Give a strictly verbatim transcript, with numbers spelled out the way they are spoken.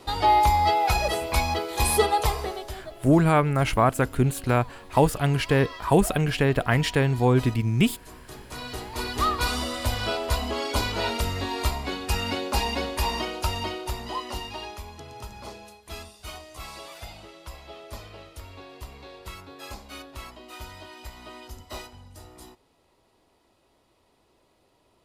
wohlhabender schwarzer Künstler Hausangestell- Hausangestellte einstellen wollte, die nicht